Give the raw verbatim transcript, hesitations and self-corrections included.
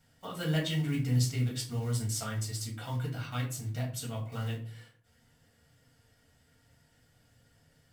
Of the legendary dynasty of explorers and scientists who conquered the heights and depths of our planet,